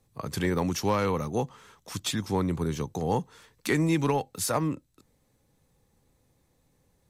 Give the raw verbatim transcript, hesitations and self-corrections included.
아, 들으니까 너무 좋아요라고 구칠구오님 보내주셨고, 깻잎으로 쌈